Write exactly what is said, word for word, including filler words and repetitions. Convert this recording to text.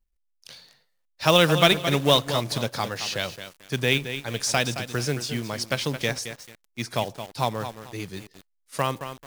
Hello everybody and welcome to the Commerce Show. Today I'm excited to present to you my special guest. He's called Tomer David from